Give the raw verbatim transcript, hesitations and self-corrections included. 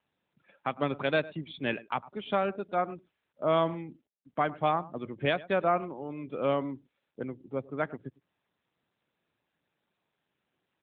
Hat man das relativ schnell abgeschaltet dann ähm, beim Fahren? Also du fährst ja dann und ähm, wenn du, du hast gesagt, du